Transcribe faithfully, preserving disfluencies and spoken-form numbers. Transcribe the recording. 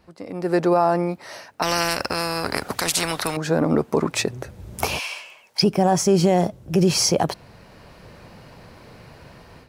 Individuální, ale uh, každému to můžu jenom doporučit. Říkala si, že když si